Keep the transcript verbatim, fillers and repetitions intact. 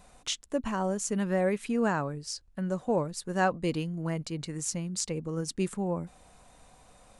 reached the palace in a very few hours, and the horse, without bidding, went into the same stable as before.